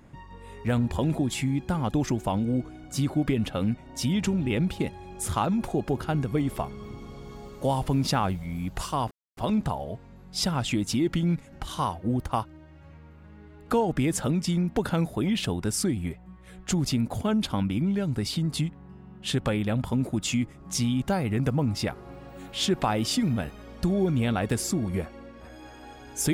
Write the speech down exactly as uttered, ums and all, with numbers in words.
让棚户区大多数房屋几乎变成集中连片、残破不堪的危房。刮风下雨怕房倒，下雪结冰怕屋塌。告别曾经不堪回首的岁月，住进宽敞明亮的新居，是北凉棚户区几代人的梦想，是百姓们多年来的夙愿。